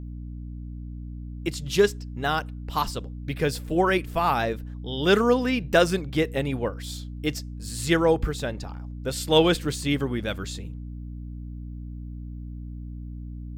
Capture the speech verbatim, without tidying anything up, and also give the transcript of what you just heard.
It's just not possible because four eighty-five literally doesn't get any worse. It's zero percentile, the slowest receiver we've ever seen.